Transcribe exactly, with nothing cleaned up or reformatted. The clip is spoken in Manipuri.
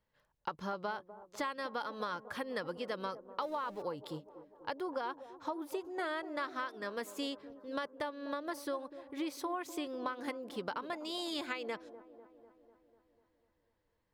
ꯑꯐꯕ ꯆꯥꯅꯕ ꯑꯃ ꯈꯟꯅꯕꯒꯤꯗꯃꯛ ꯑꯋꯥꯕ ꯑꯣꯏꯈꯤ, ꯑꯗꯨꯒ ꯍꯧꯖꯤꯛꯅ ꯅꯍꯥꯛꯅ ꯃꯁꯤ ꯃꯇꯝ ꯑꯃꯁꯨꯡ ꯔꯤꯁꯣꯔꯁꯁꯤꯡ ꯃꯥꯡꯍꯟꯈꯤꯕ ꯑꯃꯅꯤ ꯍꯥꯏꯅ